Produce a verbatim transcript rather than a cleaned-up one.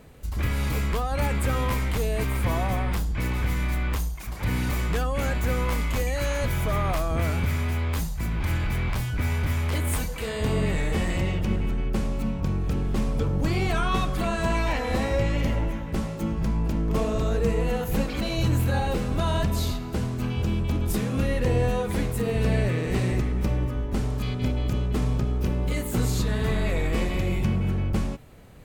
but I don't get far. No, I don't get far. It's a game that we all play, but if it means that much, we do it every day. It's a shame.